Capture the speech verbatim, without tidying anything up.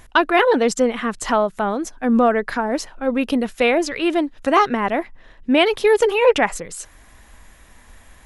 Our grandmothers didn't have telephones, or motor cars, or weekend affairs, or even, for that matter, manicures and hairdressers.